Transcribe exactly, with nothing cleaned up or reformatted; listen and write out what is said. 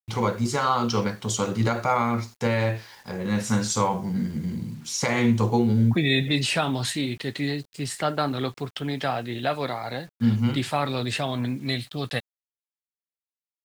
trovo a disagio, metto soldi da parte, ehm, nel senso, mhmm, sento comun Quindi diciamo sì, che ti ti sta dando l'opportunità di lavorare, mh-mh. di farlo diciamo n nel tuo te